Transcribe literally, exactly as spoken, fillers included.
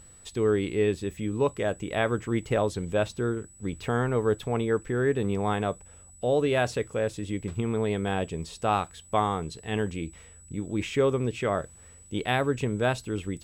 story is if you look at the average retail's investor return over a twenty-year period and you line up all the asset classes you can humanly imagine, stocks, bonds, energy, you, we show them the chart. The average investor's return